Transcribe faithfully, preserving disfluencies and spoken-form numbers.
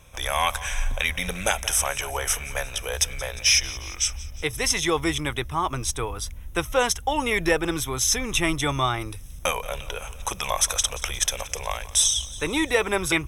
the Ark, and you'd need a map to find your way from menswear to men's shoes. If this is your vision of department stores, the first all-new Debenhams will soon change your mind. Oh, and uh, could the last customer please turn off the lights? The new Debenhams in